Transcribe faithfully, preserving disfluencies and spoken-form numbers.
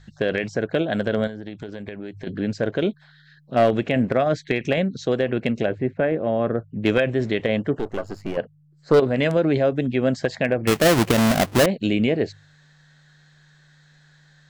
the red circle, another one is represented with the green circle. Uh, we can draw a straight line so that we can classify or divide this data into two classes here. So whenever we have been given such kind of data, we can apply linear estimation.